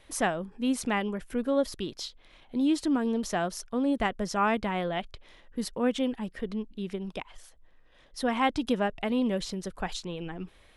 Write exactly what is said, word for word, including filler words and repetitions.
So, these men were frugal of speech, and used among themselves only that bizarre dialect whose origin I couldn't even guess. So I had to give up any notions of questioning them.